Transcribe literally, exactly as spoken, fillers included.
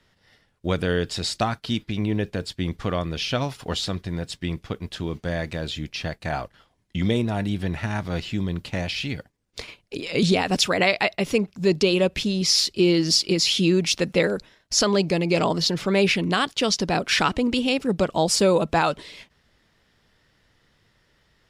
whether it's a stock keeping unit that's being put on the shelf or something that's being put into a bag as you check out. You may not even have a human cashier. Yeah, that's right. I, I think the data piece is is huge, that they're suddenly going to get all this information, not just about shopping behavior, but also about